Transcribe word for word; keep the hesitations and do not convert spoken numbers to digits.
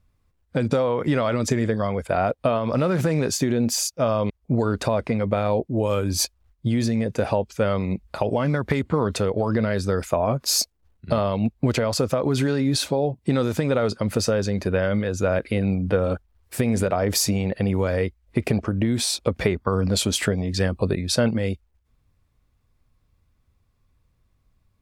And so, you know, I don't see anything wrong with that. Um, another thing that students um, were talking about was using it to help them outline their paper or to organize their thoughts, mm-hmm. um, which I also thought was really useful. You know, the thing that I was emphasizing to them is that in the things that I've seen anyway, it can produce a paper, and this was true in the example that you sent me,